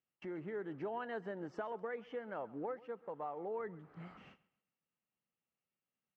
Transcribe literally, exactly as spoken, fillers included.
You're here to join us in the celebration of worship of our Lord